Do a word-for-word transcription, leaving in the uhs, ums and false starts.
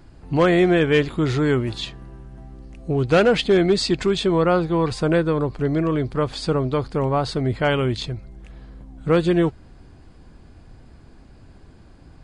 Moje ime je Veljko Žujović. U današnjoj emisiji čućemo razgovor sa nedavno preminulim profesorom doktorom Vasom Mihajlovićem. Rođen je u